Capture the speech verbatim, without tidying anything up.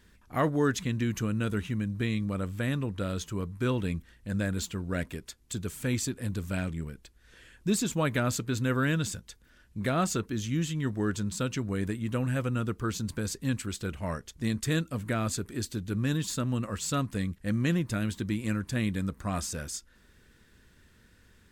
Our words can do to another human being what a vandal does to a building, and that is to wreck it, to deface it, and devalue it. This is why gossip is never innocent. Gossip is using your words in such a way that you don't have another person's best interest at heart. The intent of gossip is to diminish someone or something, and many times to be entertained in the process.